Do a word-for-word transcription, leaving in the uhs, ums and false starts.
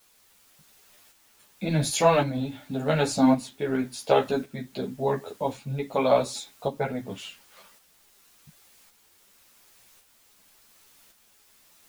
In astronomy, the Renaissance period started with the work of Nicolaus Copernicus.